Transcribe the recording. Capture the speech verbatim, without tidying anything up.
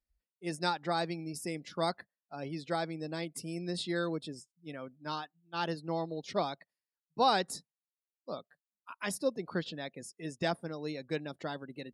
is not driving the same truck. Uh, he's driving the nineteen this year, which is, you know, not not his normal truck. But look, I still think Christian Eckes is definitely a good enough driver to get a